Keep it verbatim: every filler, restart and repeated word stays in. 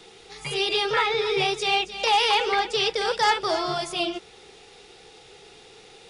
సిరిమల్లె చెట్టేమో చితుక పూసిన్